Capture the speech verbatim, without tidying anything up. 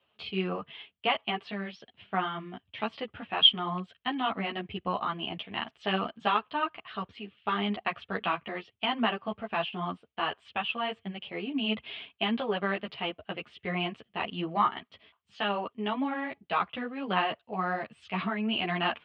to get answers from trusted professionals and not random people on the internet. So ZocDoc helps you find expert doctors and medical professionals that specialize in the care you need and deliver the type of experience that you want. So no more doctor roulette or scouring the internet